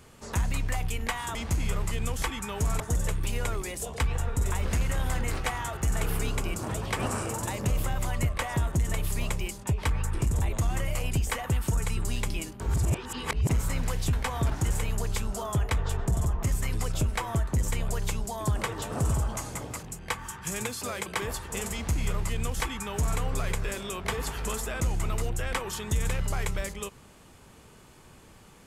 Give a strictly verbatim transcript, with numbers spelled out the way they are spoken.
I be blacking out. B P, I don't get no sleep, no I with the purist. I made a hundred thousand, then I freaked it. I made five hundred thousand, then I freaked it. I bought an eighty-seven for the weekend. This ain't what you want, this ain't what you want. This ain't what you want, this ain't what you want. And it's like a bitch, M V P, I don't get no sleep, no I don't like that little bitch. Bust that open, I want that ocean, yeah that bite back look.